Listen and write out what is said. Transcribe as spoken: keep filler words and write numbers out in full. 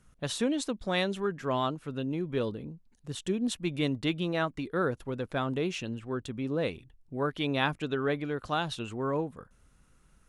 As soon as the plans were drawn for the new building, the students began digging out the earth where the foundations were to be laid, working after the regular classes were over.